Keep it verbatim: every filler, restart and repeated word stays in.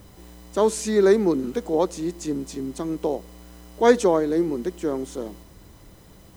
就是你們的果子漸漸增多，歸在你們的帳上。